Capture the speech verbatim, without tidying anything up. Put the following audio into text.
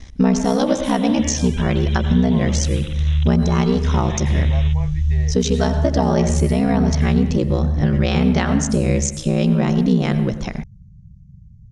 Marcella was having a tea party up in the nursery when Daddy called to her. So she left the dollies sitting around the tiny table and ran downstairs carrying Raggedy Ann with her.